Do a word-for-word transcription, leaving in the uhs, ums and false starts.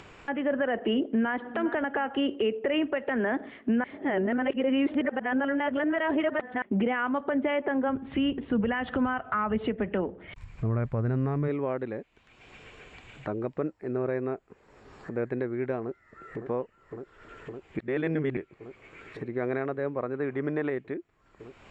അധികൃതർ എത്തി നഷ്ടം കണക്കാക്കി എത്രയും പെട്ടെന്ന് ഗ്രാമപഞ്ചായത്ത് അംഗം സി സുഭിലാഷ് കുമാർ ആവശ്യപ്പെട്ടു. നമ്മുടെ പതിനൊന്നാം മൈൽ വാർഡിലെ തങ്കപ്പൻ എന്ന് പറയുന്ന അദ്ദേഹത്തിൻ്റെ വീടാണ് ഇപ്പോൾ ഇടയിലിന് മില്ല്. ശരിക്കും അങ്ങനെയാണ് അദ്ദേഹം പറഞ്ഞത്. ഇടിമിന്നലേറ്റ്